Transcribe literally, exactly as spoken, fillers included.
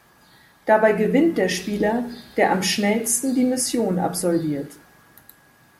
Dabei gewinnt der Spieler, der am schnellsten die Mission absolviert.